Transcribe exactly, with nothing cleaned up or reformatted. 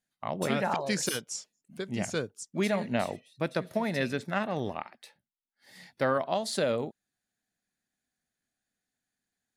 I'll wait. Uh, fifty cents. fifty yeah. cents. We don't know. But the point is, it's not a lot. There are also